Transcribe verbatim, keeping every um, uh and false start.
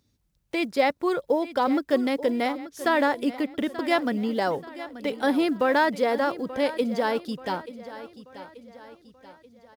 ते जयपुर ओह् कम्म कन्नै कन्नै साढ़ा इक ट्रिप गै मन्नी लैओ ते अहें बड़ा जैदा उत्थै एंजाय कीता।